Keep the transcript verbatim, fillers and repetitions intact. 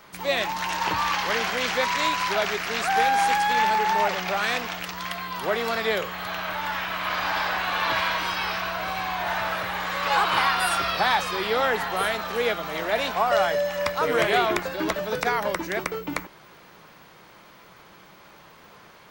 Spin. Winning three fifty. You have your three spins, sixteen hundred more than Brian. What do you want to do? I'll pass. Pass. They're yours, Brian. Three of them. Are you ready? All right. I'm Here ready. Here we go. Still looking for the Tahoe trip.